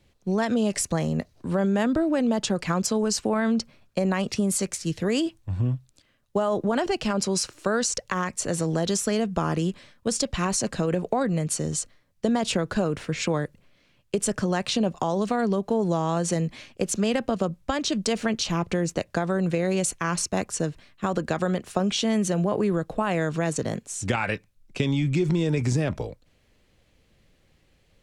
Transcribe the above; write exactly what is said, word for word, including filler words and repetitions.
Let me explain. Remember when Metro Council was formed in nineteen sixty-three? Mm-hmm. Well, one of the council's first acts as a legislative body was to pass a code of ordinances, the Metro Code for short. It's a collection of all of our local laws, and it's made up of a bunch of different chapters that govern various aspects of how the government functions and what we require of residents. Got it. Can you give me an example?